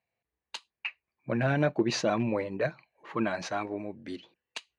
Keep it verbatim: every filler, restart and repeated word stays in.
Munaana ku bisaamu mwenda ofuna nsanvu mu bbiri.